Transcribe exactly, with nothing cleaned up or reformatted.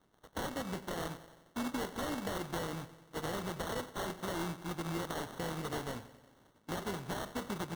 out of the plant into a closed diagram that has a direct pipeline to the nearby cell neuron. That is drafted to the